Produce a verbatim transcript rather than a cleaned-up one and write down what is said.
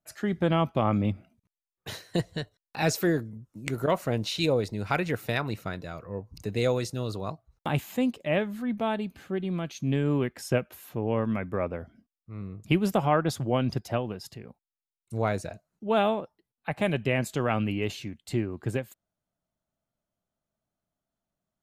It's creeping up on me. As for your, your girlfriend, she always knew. How did your family find out? Or did they always know as well? I think everybody pretty much knew except for my brother. Mm. He was the hardest one to tell this to. Why is that? Well, I kind of danced around the issue too, because it